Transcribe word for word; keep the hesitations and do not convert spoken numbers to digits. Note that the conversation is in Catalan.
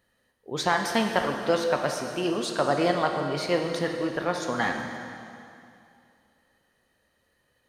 usant-se interruptors capacitius que varien la condició d'un circuit ressonant.